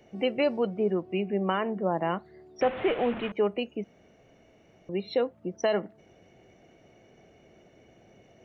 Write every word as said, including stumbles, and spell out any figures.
दिव्य बुद्धि रूपी विमान द्वारा सबसे ऊंची चोटी की विश्व की सर्व